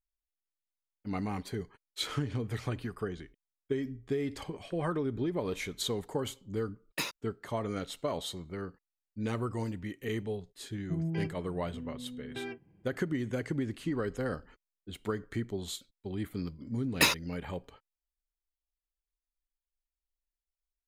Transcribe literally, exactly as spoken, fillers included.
And my mom too. So, you know, they're like, you're crazy. They they t- wholeheartedly believe all that shit. So, of course, they're they're caught in that spell. So they're never going to be able to think otherwise about space. That could be that could be the key right there. Is break people's belief in the moon landing might help.